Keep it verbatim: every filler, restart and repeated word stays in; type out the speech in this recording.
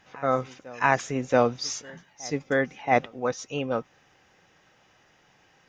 of Azizov's severed head was Emil.